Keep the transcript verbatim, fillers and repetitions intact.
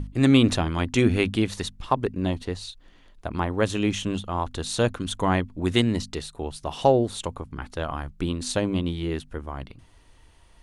In the meantime, I do here give this public notice that my resolutions are to circumscribe within this discourse the whole stock of matter I have been so many years providing.